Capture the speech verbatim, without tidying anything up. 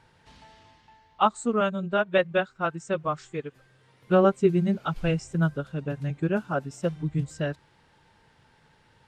Ağsu rayonunda bədbəxt hadisə baş verib. Qala T V-nin A P S-nin xəbərinə görə hadisə bugün səhər